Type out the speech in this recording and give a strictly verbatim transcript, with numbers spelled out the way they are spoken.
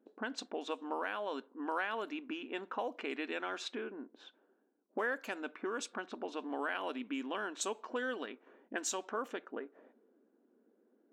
principles of morality, morality be inculcated in our students? Where can the purest principles of morality be learned so clearly and so perfectly?